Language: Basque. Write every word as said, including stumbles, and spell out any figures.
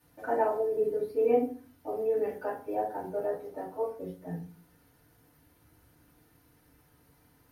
Milaka lagun bildu ziren Omnium elkarteak antolatutako festan.